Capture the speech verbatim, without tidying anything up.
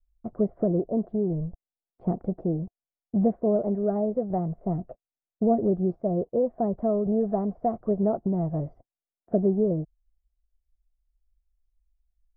Fully in Tune. Chapter two. The Fall and Rise of Van Sach. What would you say if I told you Van Sach was not nervous? For the years